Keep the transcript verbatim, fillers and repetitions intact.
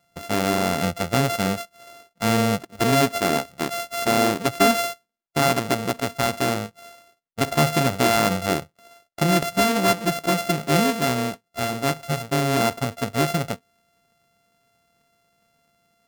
interventions and the military bit. So the first part of the book is titled The Crossing of Vietnam War. Can you explain what this crossing is and uh, what has been your contribution to